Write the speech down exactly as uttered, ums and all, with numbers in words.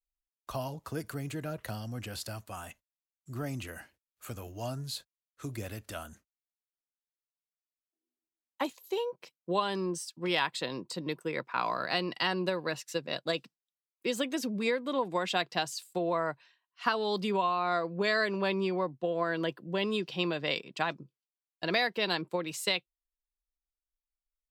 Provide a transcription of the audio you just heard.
Call, click Grainger dot com, or just stop by. Grainger, for the ones who get it done. I think one's reaction to nuclear power and, and the risks of it, like, is like this weird little Rorschach test for how old you are, where and when you were born, like when you came of age. I'm an American, I'm forty-six.